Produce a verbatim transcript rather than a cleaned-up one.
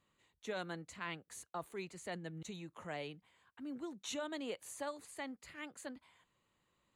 German tanks are free to send them to Ukraine. I mean, will Germany itself send tanks? And